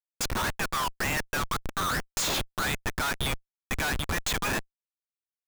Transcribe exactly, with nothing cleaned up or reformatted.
kind of a random occurrence, right, that got you, that got you into it.